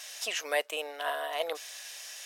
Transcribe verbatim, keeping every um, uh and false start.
Αρχίζουμε την ενημέρωση